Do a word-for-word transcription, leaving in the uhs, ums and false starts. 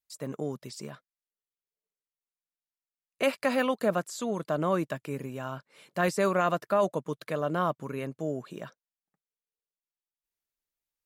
sitten uutisia. Ehkä he lukevat suurta noitakirjaa tai seuraavat kaukoputkella naapurien puuhia.